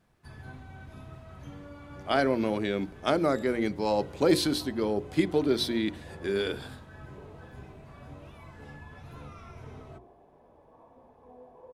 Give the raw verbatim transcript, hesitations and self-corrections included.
I don't know him. I'm not getting involved. Places to go, people to see. Ugh.